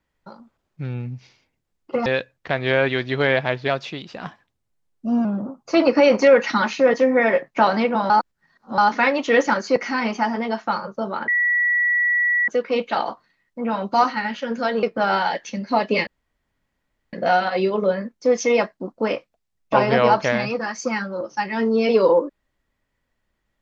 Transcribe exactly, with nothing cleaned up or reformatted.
嗯，对，也感觉有机会还是要去一下。嗯，其实你可以就是尝试，就是找那种，呃，反正你只是想去看一下它那个房子吧，就可以找那种包含圣托里的停靠点的游轮，就是其实也不贵，找一 OK 个比较便 OK，宜的线路，反正你也有